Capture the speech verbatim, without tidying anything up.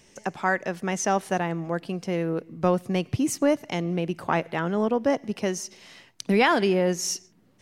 a part of myself that I'm working to both make peace with and maybe quiet down a little bit, because the reality is